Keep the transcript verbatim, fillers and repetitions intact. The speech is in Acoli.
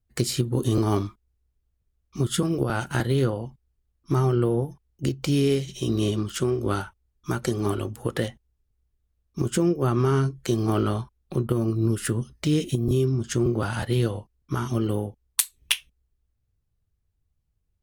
kicibo i ngom. Mucungwa aryo ma olu gitye i nge mucungwa ma kingolo bute. Mucungwa ma kingolo odong nucu tye i nyim mucungwa aryo ma olu.